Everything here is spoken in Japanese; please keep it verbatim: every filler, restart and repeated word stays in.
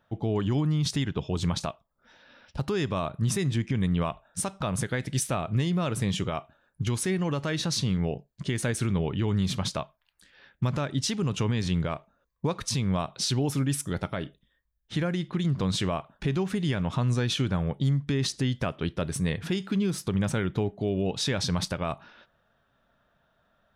を容認していると報じました。例えばにせんじゅうきゅうねんにはサッカーの世界的スターネイマール選手が女性の裸体写真を掲載するのを容認しました。また一部の著名人がワクチンは死亡するリスクが高い、ヒラリー・クリントン氏はペドフィリアの犯罪集団を隠蔽していたといったですね、フェイクニュースとみなされる投稿をシェアしましたが、